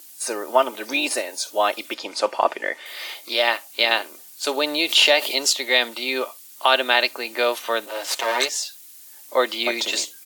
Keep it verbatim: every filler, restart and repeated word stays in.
So one of the reasons why it became so popular. Yeah, yeah. So when you check Instagram, do you automatically go for the stories? Or do you just...